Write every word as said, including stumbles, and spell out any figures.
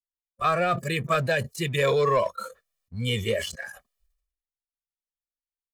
Пора преподать тебе урок, невежда.